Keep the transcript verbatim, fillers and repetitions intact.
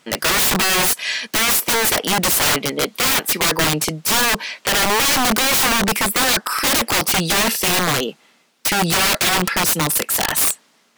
negotiables, those things that you decide in advance you are going to do that are non-negotiable because they are critical to your family, to your own personal success.